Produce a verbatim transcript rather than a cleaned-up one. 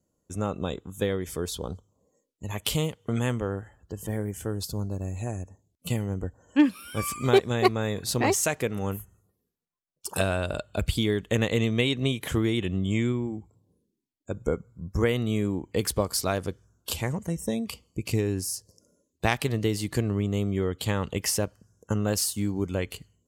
It's not my very first one. And I can't remember the very first one that I had. Can't remember. my, my, my, my, so my second one uh, appeared, and, and it made me create a new, a b- brand new Xbox Live account, I think, because back in the days you couldn't rename your account except unless you would like